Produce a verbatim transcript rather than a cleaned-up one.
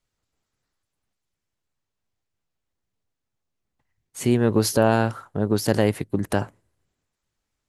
Sí, me gusta, me gusta la dificultad.